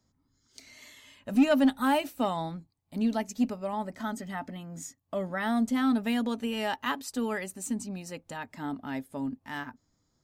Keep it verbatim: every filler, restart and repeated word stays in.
If you have an iPhone and you'd like to keep up on all the concert happenings around town, available at the uh, App Store is the Cincy Music dot com iPhone app.